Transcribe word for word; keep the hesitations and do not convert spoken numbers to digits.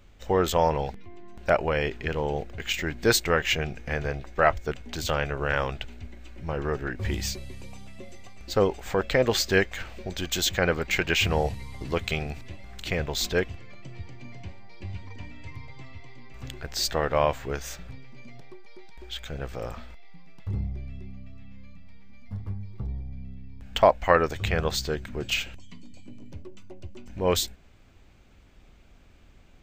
horizontal. That way it'll extrude this direction and then wrap the design around my rotary piece. So for a candlestick, we'll do just kind of a traditional looking candlestick. Let's start off with just kind of a top part of the candlestick, which most